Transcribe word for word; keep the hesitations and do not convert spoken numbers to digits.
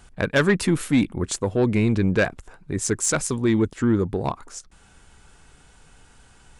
At every two feet which the hole gained in depth, they successively withdrew the blocks.